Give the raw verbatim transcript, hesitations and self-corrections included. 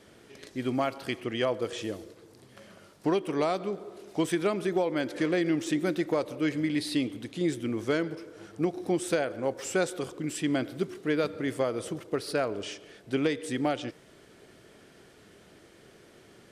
e do mar territorial da região. Por outro lado, consideramos igualmente que a Lei número cinquenta e quatro barra dois mil e cinco, de quinze de novembro, no que concerne ao processo de reconhecimento de propriedade privada sobre parcelas de leitos e margens